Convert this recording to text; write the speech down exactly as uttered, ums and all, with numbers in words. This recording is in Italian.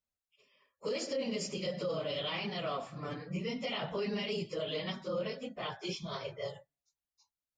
Questo investigatore, Rainer Hoffmann, diventerà poi marito e allenatore di Patty Schnyder.